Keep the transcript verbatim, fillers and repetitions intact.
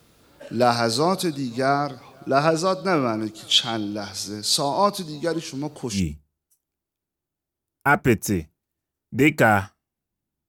لحظات دیگر، لحظات نمی‌معنی که چند لحظه، ساعات دیگری شما کشته. Apete, deka